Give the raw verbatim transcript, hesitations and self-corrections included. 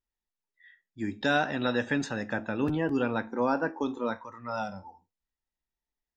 Lluità en la defensa de Catalunya durant la croada contra la Corona d'Aragó.